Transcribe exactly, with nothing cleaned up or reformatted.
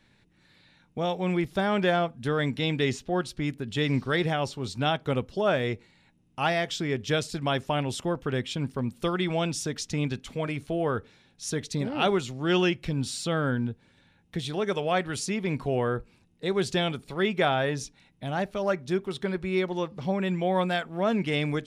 Well, when we found out during Game Day Sports Beat that Jaden Greathouse was not going to play, I actually adjusted my final score prediction from thirty-one sixteen to twenty-four sixteen. Mm. I was really concerned because you look at the wide receiving core, it was down to three guys, and I felt like Duke was going to be able to hone in more on that run game, which